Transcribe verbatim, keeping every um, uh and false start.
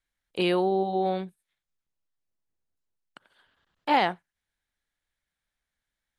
Eu. É.